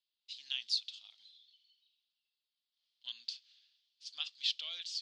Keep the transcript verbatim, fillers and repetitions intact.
hineinzutragen. Und es macht mich stolz,